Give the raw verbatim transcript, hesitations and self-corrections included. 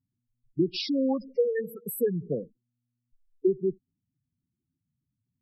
The truth is simple. If it